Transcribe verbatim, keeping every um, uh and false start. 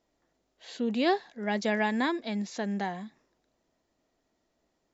Sudhir Rajaratnam and Sundar